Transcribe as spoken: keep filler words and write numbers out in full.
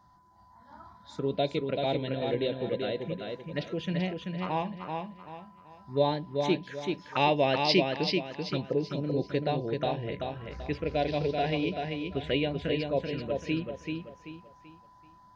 श्रोता के प्रकार मैंने ऑलरेडी आपको बताए थे बताए थे नेक्स्ट क्वेश्चन है क्वेश्चन है आ वाचिक आवाचिक संप्रोग संबंध मुख्यतः होता है किस प्रकार का होता है ये? तो सही आंसर है इसका ऑप्शन नंबर सी।